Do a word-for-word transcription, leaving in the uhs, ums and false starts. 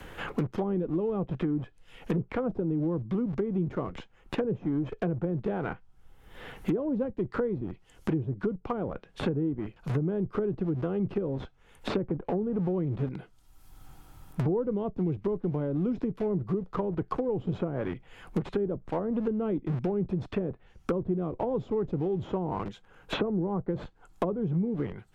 When flying at low altitudes, and he constantly wore blue bathing trunks, tennis shoes, and a bandana. He always acted crazy, but he was a good pilot, said Avey, of the man credited with nine kills, second only to Boyington. Boredom often was broken by a loosely formed group called the Choral Society, which stayed up far into the night in Boyington's tent, belting out all sorts of old songs, some raucous, others moving,